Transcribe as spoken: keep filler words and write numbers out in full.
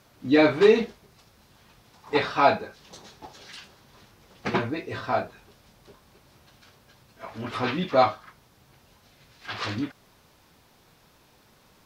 Yave Echad. Yave Echad. On traduit par, on traduit